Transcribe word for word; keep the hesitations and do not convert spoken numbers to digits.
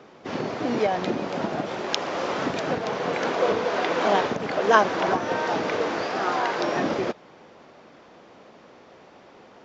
Indiani migliore. Eh, dico l'arco, l'arco.